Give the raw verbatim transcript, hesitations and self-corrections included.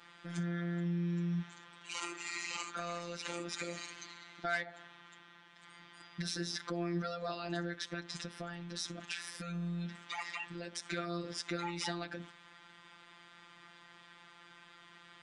Um, oh, let's go, let's go. Alright. This is going really well. I never expected to find this much food. Let's go, let's go. You sound like a